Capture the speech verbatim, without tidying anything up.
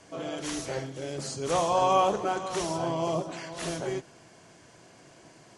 اصرار نکن